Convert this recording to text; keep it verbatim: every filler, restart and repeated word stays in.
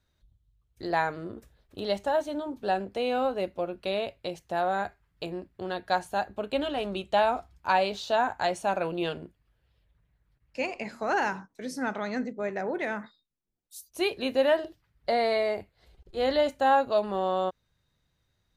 Lam y le estaba haciendo un planteo de por qué estaba en una casa, por qué no la invitaba a ella a esa reunión. ¿Qué? ¿Es joda? ¿Pero es una reunión tipo de laburo? Sí, literal. Eh, y él estaba como